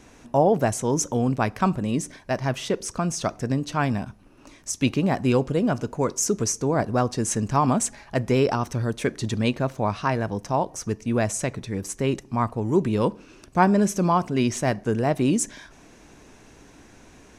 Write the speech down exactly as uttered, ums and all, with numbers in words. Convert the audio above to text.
all vessels owned by companies that have ships constructed in China. Speaking at the opening of the Quartz Superstore at Welch's Saint Thomas, a day after her trip to Jamaica for high-level talks with U S Secretary of State Marco Rubio, Prime Minister Mottley said the levies